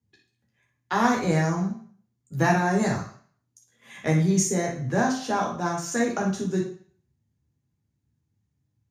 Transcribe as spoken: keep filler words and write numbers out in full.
I am that I am. And he said, thus shalt thou say unto the